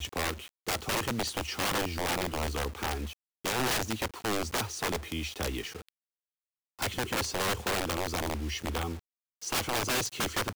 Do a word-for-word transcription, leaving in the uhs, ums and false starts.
پارک در تاریخ بیست و چهارم ژوئن دو هزار و پنج یعنی نزدیک پانزده سال پیش تهیه شد. اکنون که به صدای خودم دارم زمان گوش میدم، صرف نظر از کیفیت